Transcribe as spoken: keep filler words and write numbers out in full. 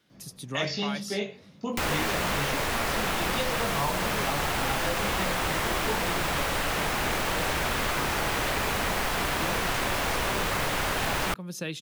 exchange पे put conversation